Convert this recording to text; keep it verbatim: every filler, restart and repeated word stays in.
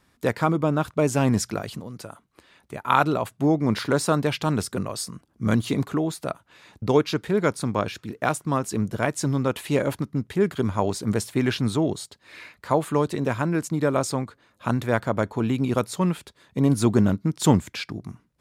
Der kam über Nacht bei seinesgleichen unter. Der Adel auf Burgen und Schlössern der Standesgenossen, Mönche im Kloster, deutsche Pilger zum Beispiel, erstmals im dreizehnhundertvier eröffneten Pilgrimhaus im westfälischen Soest, Kaufleute in der Handelsniederlassung, Handwerker bei Kollegen ihrer Zunft, in den sogenannten Zunftstuben.